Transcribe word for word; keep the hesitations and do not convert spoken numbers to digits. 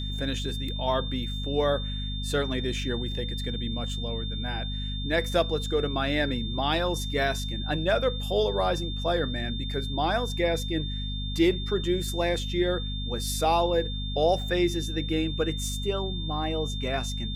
finished as the R B four. Certainly this year, we think it's going to be much lower than that. Next up, let's go to Miami. Myles Gaskin, another polarizing player, man, because Myles Gaskin did produce last year, was solid, all phases of the game, but it's still Myles Gaskin.